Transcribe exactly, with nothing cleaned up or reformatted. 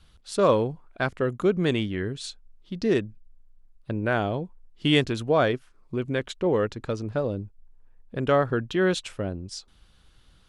So, after a good many years, he did. And now, he and his wife live next door to Cousin Helen, and are her dearest friends.